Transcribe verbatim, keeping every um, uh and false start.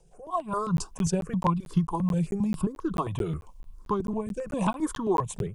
Why on earth does everybody keep on making me think that I do? By the way they behave towards me.